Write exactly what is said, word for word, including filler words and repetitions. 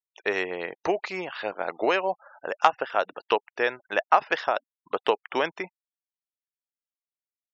אה, פוקי, אחרי אגוארו, לאף אחד בטופ עשר, לאף אחד בטופ עשרים,